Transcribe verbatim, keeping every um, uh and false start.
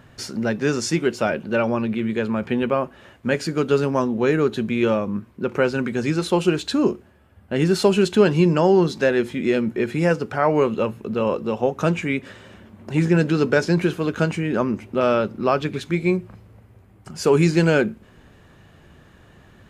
Like, this is a secret side that I want to give you guys my opinion about. Mexico doesn't want Guaido to be um, the president because he's a socialist too. Like, he's a socialist too, and he knows that if you, if he has the power of, of the the whole country, he's gonna do the best interest for the country. Um, uh, logically speaking, so he's gonna